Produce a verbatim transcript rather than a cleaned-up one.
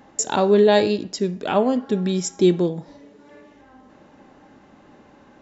I would like it to I want to be stable.